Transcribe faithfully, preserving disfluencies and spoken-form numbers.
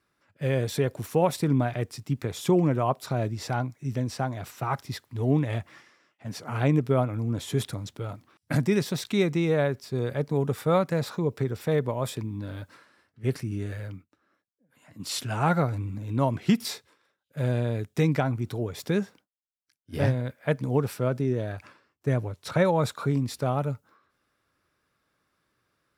Øh, så jeg kunne forestille mig, at de personer, der optræder de sang, i den sang, er faktisk nogle af hans egne børn og nogle af søsterens børn. Det, der så sker, det er, at atten otteogfyrre, der skriver Peter Faber også en øh, virkelig øh, en slager, en enorm hit, øh, dengang vi drog afsted. Ja. Øh, atten otteogfyrre, det er der, hvor treårskrigen starter.